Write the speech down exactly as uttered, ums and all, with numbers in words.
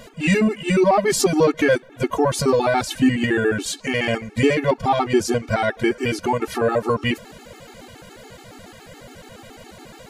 You you obviously look at the course of the last few years, and Diego Pavia's impact is going to forever be